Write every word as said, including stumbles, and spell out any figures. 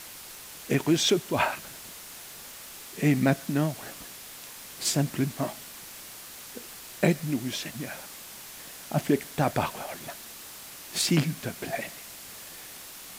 et recevoir. Et maintenant, simplement, aide-nous, Seigneur, avec ta parole, s'il te plaît.